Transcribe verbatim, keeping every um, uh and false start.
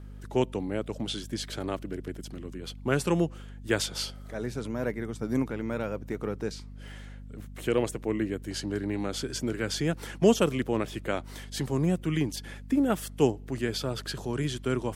δικό τομέα, το έχουμε συζητήσει ξανά από την περιπέτεια της μελωδίας. Μαέστρο μου, γεια σας. Καλή σας μέρα, κύριε Κωνσταντίνου. Καλημέρα, αγαπητοί ακροατές. Χαιρόμαστε πολύ για τη σημερινή μας συνεργασία. Μότσαρτ, λοιπόν, αρχικά. Συμφωνία του Λίντς. Τι είναι αυτό που για εσάς ξεχωρίζει το έργο